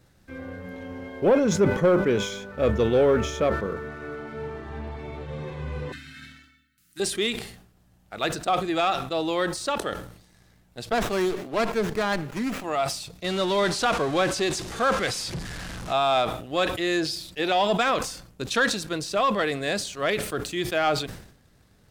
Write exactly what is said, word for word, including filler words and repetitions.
What is the purpose of the Lord's Supper? This week, I'd like to talk with you about the Lord's Supper. Especially, what does God do for us in the Lord's Supper? What's its purpose? Uh, what is it all about? The church has been celebrating this, right, for two thousand.